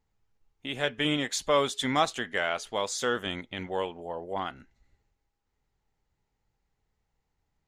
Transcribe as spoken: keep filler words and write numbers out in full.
He had been exposed to mustard gas while serving in World War One.